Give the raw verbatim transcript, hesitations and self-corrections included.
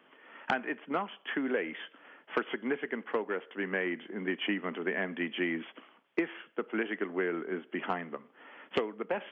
And it's not too late for significant progress to be made in the achievement of the M D Gs if the political will is behind them. So the best